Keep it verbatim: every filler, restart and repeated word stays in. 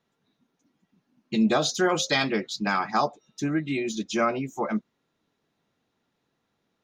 Industrial standards now help to reduce the journey for employees.